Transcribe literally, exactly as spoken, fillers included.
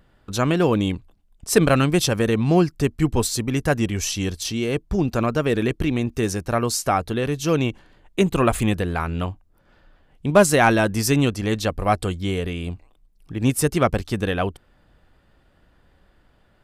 Giorgia Meloni sembrano invece avere molte più possibilità di riuscirci e puntano ad avere le prime intese tra lo Stato e le regioni entro la fine dell'anno. In base al disegno di legge approvato ieri, l'iniziativa per chiedere l'autorizzazione